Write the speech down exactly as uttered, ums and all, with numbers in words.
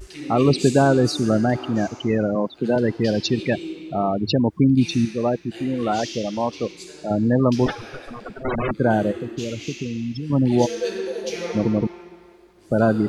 all'ospedale sulla macchina che era ospedale che era circa uh, diciamo quindici isolati più in là, che era morto uh, nell'ambulatorio per entrare, perché era stato un giovane uomo parargli